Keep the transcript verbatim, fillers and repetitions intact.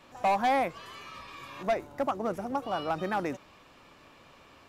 Tò he. Vậy các bạn có thể thắc mắc là làm thế nào để